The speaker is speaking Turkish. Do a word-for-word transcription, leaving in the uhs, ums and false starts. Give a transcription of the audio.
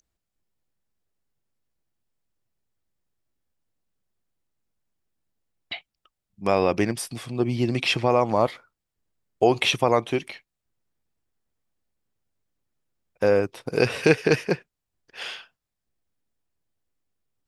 Valla benim sınıfımda bir yirmi kişi falan var. on kişi falan Türk. Evet.